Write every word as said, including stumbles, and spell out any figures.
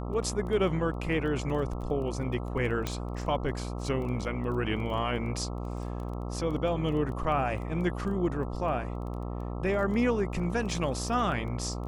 What's the good of Mercator's North Poles and Equators, tropics, zones, and meridian lines? So the bellman would cry, and the crew would reply, they are merely conventional signs.